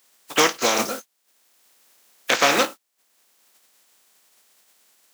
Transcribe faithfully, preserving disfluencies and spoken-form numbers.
dört vardı. Efendim?